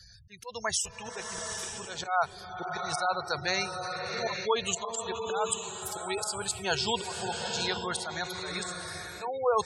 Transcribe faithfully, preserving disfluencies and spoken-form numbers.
Tem toda uma estrutura aqui da prefeitura já organizada também, com o apoio dos nossos deputados, são eles que me ajudam a colocar dinheiro no orçamento para isso. Então eu